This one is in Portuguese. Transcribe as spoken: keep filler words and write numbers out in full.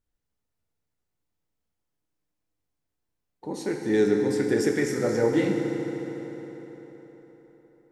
Com certeza, com certeza. Você pensa em trazer alguém?